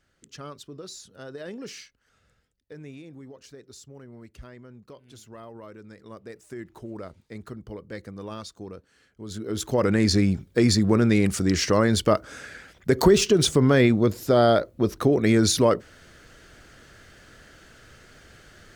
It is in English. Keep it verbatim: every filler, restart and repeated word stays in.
chance with this. Uh, the English, in the end, we watched that this morning when we came and got mm. just railroaded in that like that third quarter and couldn't pull it back in the last quarter. It was it was quite an easy easy win in the end for the Australians. But the questions for me with uh, with Courtney is like,